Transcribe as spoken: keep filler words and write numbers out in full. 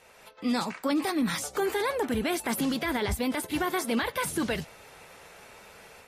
No, cuéntame más. Con Zalando Privé estás invitada a las ventas privadas de marcas super